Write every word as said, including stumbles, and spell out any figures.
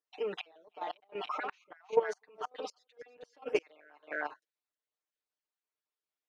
Engel by M. Krafft was composed during the Soviet era.